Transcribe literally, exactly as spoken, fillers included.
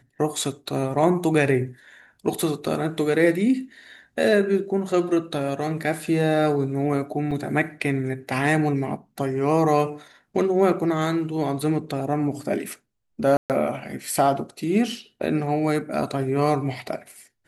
رخصة طيران تجارية. رخصة الطيران التجارية دي آه، بتكون خبرة طيران كافية، وإن هو يكون متمكن من التعامل مع الطيارة، وإن هو يكون عنده أنظمة طيران مختلفة. هيساعده كتير إن هو يبقى طيار محترف.